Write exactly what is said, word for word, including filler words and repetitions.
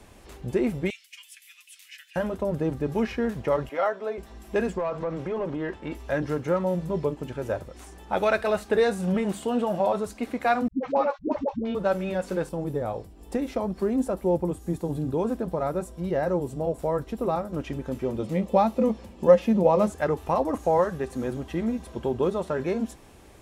Dave B, Chelsea Phillips, Richard Hamilton, David DeBusschere, George Yardley, Dennis Rodman, Bill Laimbeer e Andrew Drummond no banco de reservas. Agora aquelas três menções honrosas que ficaram fora da minha seleção ideal. Tayshaun Prince atuou pelos Pistons em doze temporadas e era o small forward titular no time campeão dois mil e quatro. Rasheed Wallace era o power forward desse mesmo time, disputou dois All-Star Games.